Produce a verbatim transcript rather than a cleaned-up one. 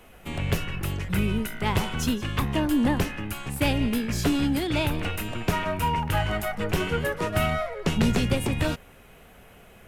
夕立ち後の千里しぐれ虹ですと